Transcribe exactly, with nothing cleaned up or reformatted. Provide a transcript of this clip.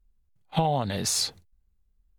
harness